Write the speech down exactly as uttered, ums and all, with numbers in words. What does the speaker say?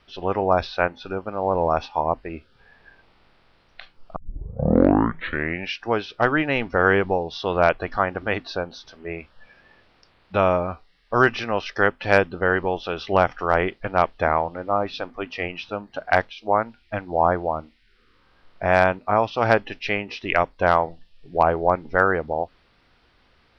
It's a little less sensitive and a little less hoppy. Uh, changed was I renamed variables so that they kind of made sense to me. The original script had the variables as left, right, and up, down, and I simply changed them to x one and y one. And I also had to change the up, down, y one variable